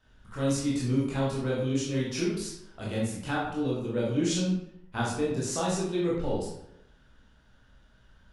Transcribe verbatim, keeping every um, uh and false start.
Kerensky to move counter-revolutionary troops against the capital of the revolution has been decisively repulsed.